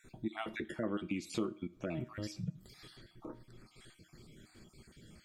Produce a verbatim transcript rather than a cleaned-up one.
you have to cover these certain things.